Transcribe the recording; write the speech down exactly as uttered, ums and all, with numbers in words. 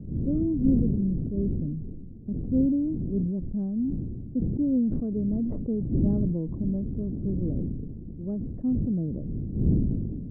During his administration, a treaty with Japan, securing for the United States valuable commercial privileges, was consummated.